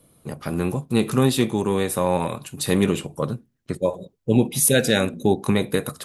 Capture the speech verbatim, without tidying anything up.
그냥 받는 거? 그냥 그런 식으로 해서 좀 재미로 줬거든. 그래서 너무 비싸지 않고 금액대 딱